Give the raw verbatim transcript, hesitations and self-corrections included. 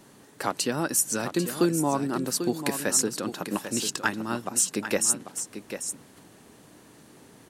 Katja ist seit dem frühen Morgen an das Buch gefesselt und hat noch nicht einmal was gegessen.